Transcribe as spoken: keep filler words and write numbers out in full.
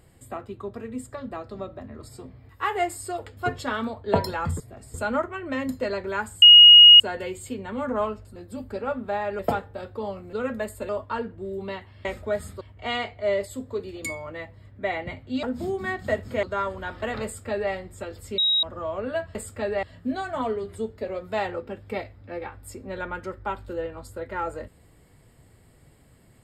statico preriscaldato va bene, lo so. Adesso facciamo la glass stessa. Normalmente la glass dei cinnamon rolls, zucchero a velo, è fatta con, dovrebbe essere albume, e questo è eh, succo di limone. Bene, io albume perché dà una breve scadenza al cinnamon roll, non ho lo zucchero a velo perché, ragazzi, nella maggior parte delle nostre case